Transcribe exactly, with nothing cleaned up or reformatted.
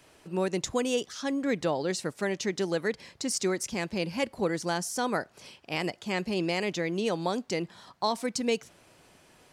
More than two thousand eight hundred dollars for furniture delivered to Stewart's campaign headquarters last summer. And that campaign manager Neil Moncton offered to make